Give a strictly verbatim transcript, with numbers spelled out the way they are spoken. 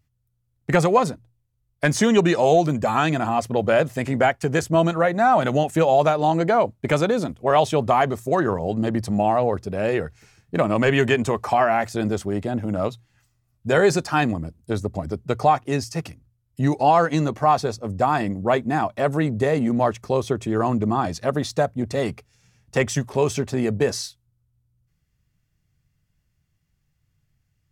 Because it wasn't. And soon you'll be old and dying in a hospital bed thinking back to this moment right now, and it won't feel all that long ago, because it isn't. Or else you'll die before you're old, maybe tomorrow or today, or you don't know, maybe you'll get into a car accident this weekend, who knows. There is a time limit, is the point. The, the clock is ticking. You are in the process of dying right now. Every day you march closer to your own demise. Every step you take takes you closer to the abyss.